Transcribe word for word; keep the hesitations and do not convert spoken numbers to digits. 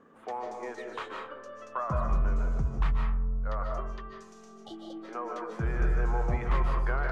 Form against this shit. Proud of niggas. Yeah. You know what this is, M O B Hustle Gang.